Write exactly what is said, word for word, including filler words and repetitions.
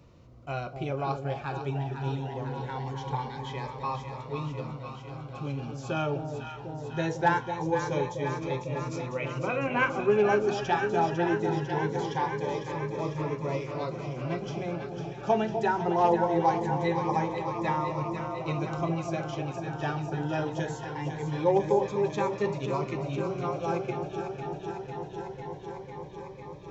Uh, Pia Rosberg has been in the game, learning how much time actually has passed between them, between them. So there's that also to take into consideration. But other than that, I really like this chapter. I really did enjoy this chapter. It was really great, like mentioning. Comment down below what you liked and didn't like down in the comment section down below. Just and give me your thoughts on the chapter. Did you like it? Did you not like it?